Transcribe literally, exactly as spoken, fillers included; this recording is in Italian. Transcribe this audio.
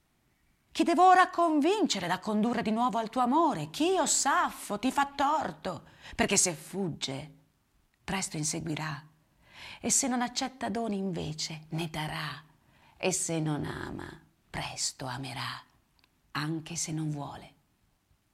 Chi devo ora convincere da condurre di nuovo al tuo amore? Chi, o Saffo, ti fa torto? Perché se fugge, presto inseguirà, e se non accetta doni invece ne darà, e se non ama, presto amerà, anche se non vuole.